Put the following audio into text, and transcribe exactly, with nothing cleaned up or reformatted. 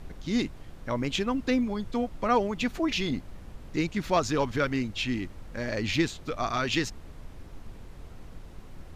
Aqui, realmente não tem muito para onde fugir. Tem que fazer, obviamente, é, gest a gestão